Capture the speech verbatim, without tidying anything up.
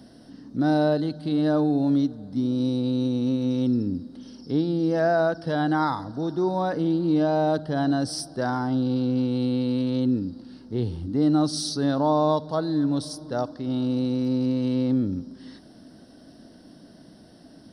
مالك يوم الدين إياك نعبد وإياك نستعين اهدنا الصراط المستقيم